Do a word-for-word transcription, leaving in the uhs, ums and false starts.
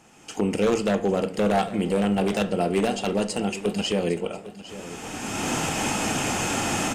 Els conreus de cobertora milloren l'hàbitat de la vida salvatge en l'explotació agrícola.